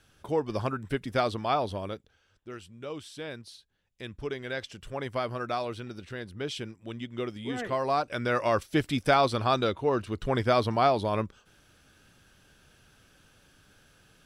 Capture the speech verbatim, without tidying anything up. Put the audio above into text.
Accord with one hundred fifty thousand miles on it, there's no sense in putting an extra twenty-five hundred dollars into the transmission when you can go to the used right. car lot and there are fifty thousand Honda Accords with twenty thousand miles on them.